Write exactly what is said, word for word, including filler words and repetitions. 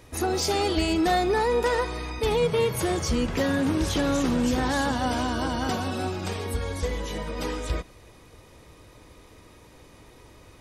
从心里暖暖的，你比自己更重要。